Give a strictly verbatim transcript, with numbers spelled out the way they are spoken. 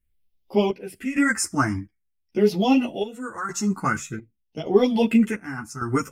Quote, as Peter explained, there's one overarching question that we're looking to answer with